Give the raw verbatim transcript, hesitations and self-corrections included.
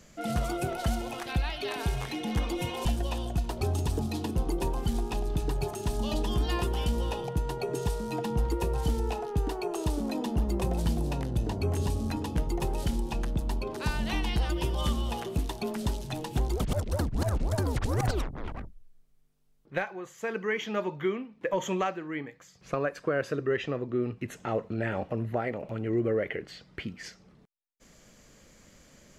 That was Celebration of Ogun, the Osunlade remix. Sunlight Square Celebration of Ogun. It's out now on vinyl on Yoruba Records. Peace.